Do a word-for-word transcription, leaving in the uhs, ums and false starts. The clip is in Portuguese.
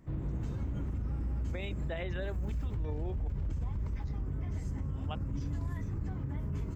Ben dez era muito louco. Uma...